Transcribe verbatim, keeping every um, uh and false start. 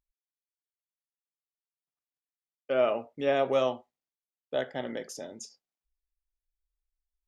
Oh, yeah, well, that kind of makes sense.